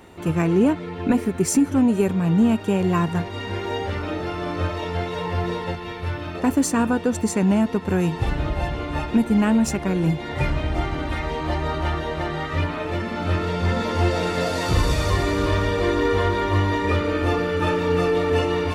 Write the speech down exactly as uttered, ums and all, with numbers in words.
και Γαλλία μέχρι τη σύγχρονη Γερμανία και Ελλάδα. Κάθε Σάββατο στις εννέα το πρωί με την Άννα Σακαλή.